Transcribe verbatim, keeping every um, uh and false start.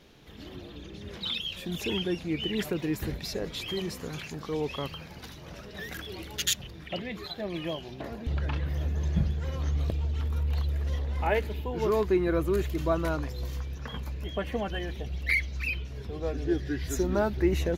Цены такие: триста, триста пятьдесят, четыреста, у кого как. А это что? Желтые неразлучки бананы. И почем отдаете? Цена тысяча.